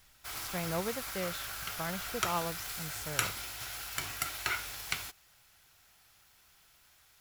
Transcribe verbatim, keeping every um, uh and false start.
Strain over the fish, garnish with olives, and serve.